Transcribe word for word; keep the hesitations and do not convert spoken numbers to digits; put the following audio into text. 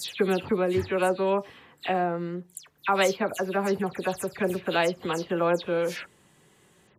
Stimme drüber liegt oder so. Ähm, aber ich habe, also da habe ich noch gedacht, das könnte vielleicht manche Leute